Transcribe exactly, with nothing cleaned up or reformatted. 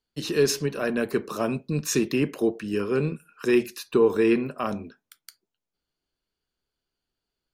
Ich es mit einer gebrannten C D probieren?, regt Doreen an.